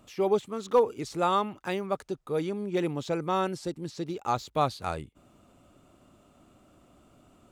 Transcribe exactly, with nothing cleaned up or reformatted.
شعوبس منٛز گوٚو اسلام امہِ وقتہٕ قٲئم ییٚلہِ مسلمان سٔتمہِ صٔدی آس پاس آیہ۔